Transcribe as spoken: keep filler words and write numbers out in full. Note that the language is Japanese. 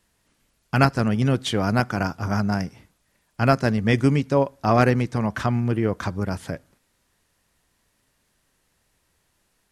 あなたの命を穴からあがない、あなたに恵みと憐れみとの冠をかぶらせ、